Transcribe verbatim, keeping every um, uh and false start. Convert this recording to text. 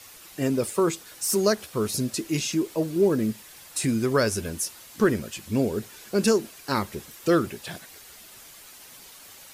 and the first select person to issue a warning to the residents, pretty much ignored until after the third attack.